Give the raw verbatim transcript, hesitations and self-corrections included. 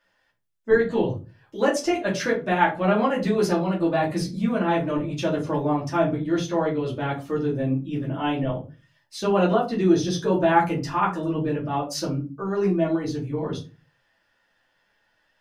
Very cool. Let's take a trip back. What I want to do is I want to go back because you and I have known each other for a long time, but your story goes back further than even I know. So what I'd love to do is just go back and talk a little bit about some early memories of yours.